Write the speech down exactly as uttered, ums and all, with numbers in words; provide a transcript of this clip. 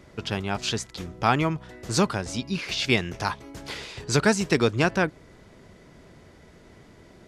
Życzenia wszystkim paniom z okazji ich święta. Z okazji tego dnia tak